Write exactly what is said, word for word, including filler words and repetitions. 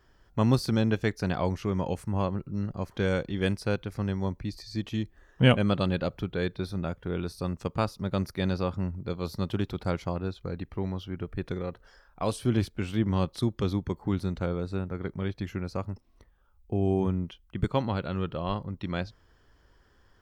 Man muss im Endeffekt seine Augen schon immer offen halten auf der Eventseite von dem One Piece T C G. Ja. Wenn man dann nicht up-to-date ist und aktuell ist, dann verpasst man ganz gerne Sachen, was natürlich total schade ist, weil die Promos, wie der Peter gerade ausführlichst beschrieben hat, super, super cool sind teilweise. Da kriegt man richtig schöne Sachen. Und die bekommt man halt auch nur da und die meisten